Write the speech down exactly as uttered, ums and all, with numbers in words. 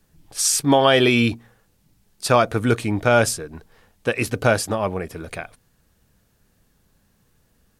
smiley type of looking person that is the person that I wanted to look at.